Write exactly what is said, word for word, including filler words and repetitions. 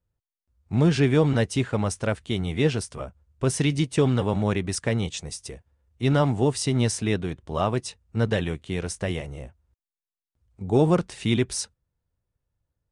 Мы живем на тихом островке невежества, посреди темного моря бесконечности, и нам вовсе не следует плавать на далекие расстояния. Говард Филлипс.